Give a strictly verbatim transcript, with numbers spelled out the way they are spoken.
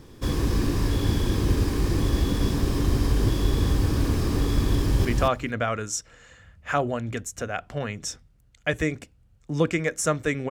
Be talking about is how one gets to that point. I think looking at something